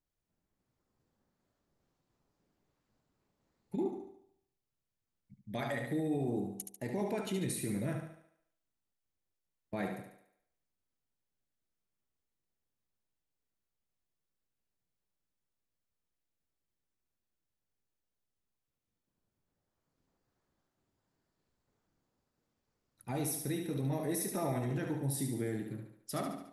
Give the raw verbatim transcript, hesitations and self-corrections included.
Com? Ba- É com, é com o Al Pacino esse filme, né? Baita. A Espreita do Mal. Esse tá onde? Onde é que eu consigo ver ele, cara? Sabe?